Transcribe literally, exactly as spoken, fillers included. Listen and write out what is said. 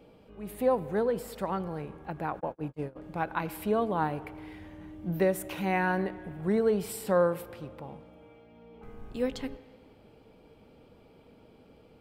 We feel really strongly about what we do, but I feel like this can really serve people. Your tech